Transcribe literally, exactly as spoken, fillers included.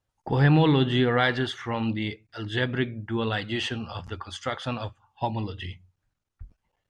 Cohomology arises from the algebraic dualization of the construction of homology.